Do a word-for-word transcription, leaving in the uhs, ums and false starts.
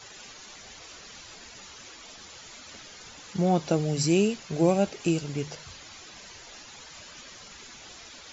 мотомузей город ирбит